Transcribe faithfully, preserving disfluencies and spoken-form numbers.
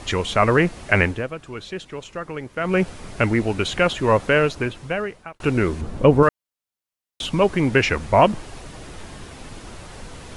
your salary and endeavor to assist your struggling family, and we will discuss your affairs this very afternoon over a smoking bishop, Bob.